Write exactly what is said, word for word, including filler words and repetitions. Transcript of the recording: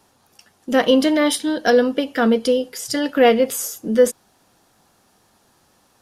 The International Olympic Committee still credits this